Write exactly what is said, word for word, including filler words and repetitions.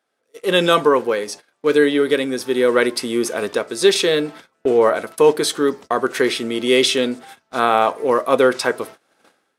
in a number of ways. Whether you're getting this video ready to use at a deposition or at a focus group, arbitration mediation, uh, or other type of